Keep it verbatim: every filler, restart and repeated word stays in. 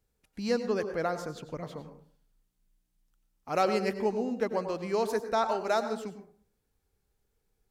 tiendo de esperanza en su corazón. Ahora bien, es común que cuando Dios está obrando en su